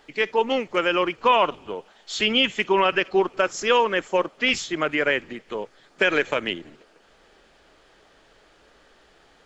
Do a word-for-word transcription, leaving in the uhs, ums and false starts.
che comunque, ve lo ricordo, significa una decurtazione fortissima di reddito per le famiglie.